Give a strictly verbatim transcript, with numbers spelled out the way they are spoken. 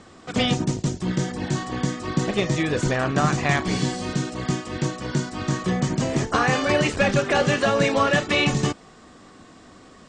Me. I can't do this, man. I'm not happy. I am really special because there's only one of me.